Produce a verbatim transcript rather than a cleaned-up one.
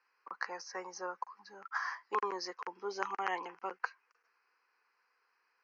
bakayasangiza abakunzi babo binyuze ku mbuga nkoranyambaga.